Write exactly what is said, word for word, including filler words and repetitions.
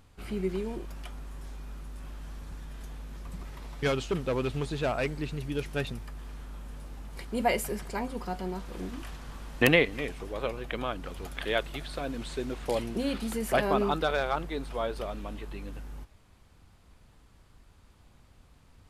Viel Bewegung. Ja, das stimmt, aber das muss ich ja eigentlich nicht widersprechen. Nee, weil es, es klang so gerade danach irgendwie. Nee, nee, nee, so war es auch nicht gemeint. Also kreativ sein im Sinne von nee, dieses, vielleicht mal eine ähm, andere Herangehensweise an manche Dinge.